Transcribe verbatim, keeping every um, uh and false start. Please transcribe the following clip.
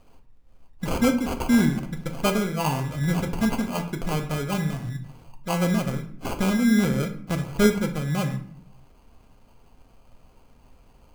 The thread that screws is the hollow line and this attention occupied by one man, while another, standing near but opposed by money,